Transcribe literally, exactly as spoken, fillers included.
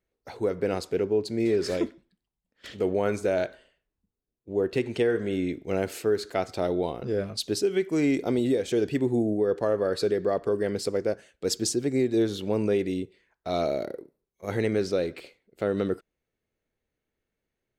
who have been hospitable to me is like the ones that were taking care of me when I first got to Taiwan. Yeah. Specifically, I mean, yeah, sure, the people who were a part of our study abroad program and stuff like that. But specifically, there's one lady, uh, her name is like, if I remember,